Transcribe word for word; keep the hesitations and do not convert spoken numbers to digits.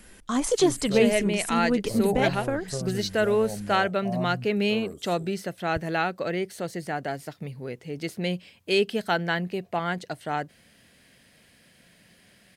I suggested शहर में आज सोबह गुज़िश्ता रोज़ कार बम धमाके में चौबीस अफराद हलाक और एक सौ से ज़्यादा ज़ख्मी हुए थे, जिसमें एक ही ख़ानदान के पाँच अफराद